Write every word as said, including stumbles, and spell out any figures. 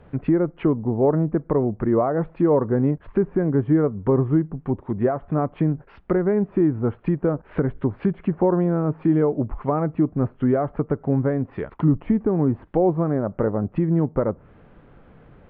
гарантират, че отговорните правоприлагащи органи ще се ангажират бързо и по подходящ начин с превенция и защита срещу всички форми на насилие, обхванати от настоящата конвенция, включително използване на превантивни операции.